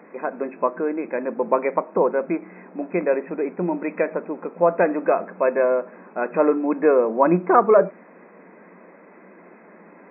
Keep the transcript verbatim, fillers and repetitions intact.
Lihat Don Chewbacca ni kerana berbagai faktor, tapi mungkin dari sudut itu memberikan satu kekuatan juga kepada uh, calon muda wanita pula.